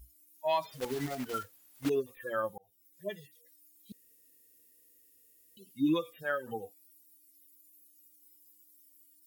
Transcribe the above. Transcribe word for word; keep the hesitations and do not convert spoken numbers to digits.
Also, remember, you look terrible. Register. You look terrible.